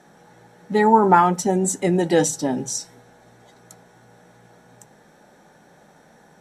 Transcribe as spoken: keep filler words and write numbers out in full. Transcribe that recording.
There were mountains in the distance.